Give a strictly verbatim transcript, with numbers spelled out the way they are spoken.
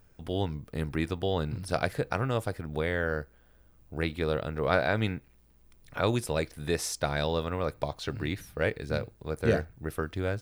and, and breathable, and mm-hmm. so I could I don't know if I could wear regular underwear. I, I mean, I always liked this style of underwear, like boxer brief, right? Is that what they're yeah. referred to as?